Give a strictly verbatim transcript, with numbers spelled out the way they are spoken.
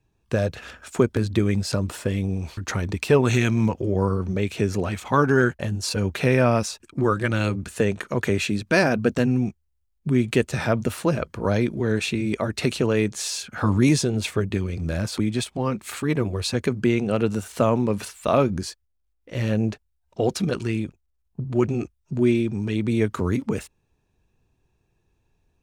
that Fwip is doing something, or trying to kill him or make his life harder. And so Chaos, we're going to think, okay, she's bad. But then we get to have the flip, right? Where she articulates her reasons for doing this. We just want freedom. We're sick of being under the thumb of thugs. And ultimately, wouldn't we maybe agree with